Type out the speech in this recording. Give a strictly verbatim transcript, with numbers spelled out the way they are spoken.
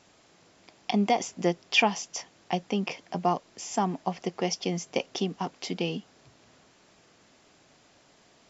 and that's the thrust I think about some of the questions that came up today